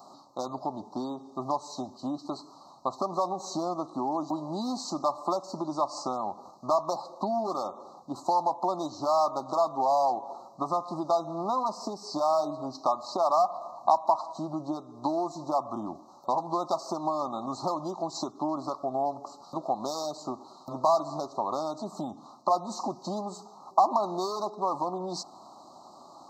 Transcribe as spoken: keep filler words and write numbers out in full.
é, no comitê, dos nossos cientistas. Nós estamos anunciando aqui hoje o início da flexibilização, da abertura de forma planejada, gradual, das atividades não essenciais no estado do Ceará a partir do dia doze de abril. Nós vamos, durante a semana, nos reunir com os setores econômicos do comércio, de bares e restaurantes, enfim, para discutirmos a maneira que nós vamos iniciar.